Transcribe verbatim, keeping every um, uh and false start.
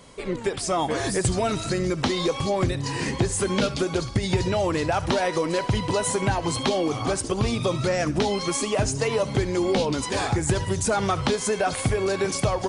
Fips on. It's one thing to be appointed, it's another to be anointed. I brag on every blessing I was born with. Best believe I'm Baton Rouge, but see I stay up in New Orleans, cause every time I visit I feel it and start